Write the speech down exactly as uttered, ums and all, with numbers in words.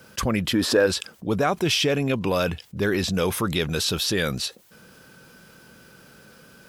twenty-two says, "Without the shedding of blood, there is no forgiveness of sins."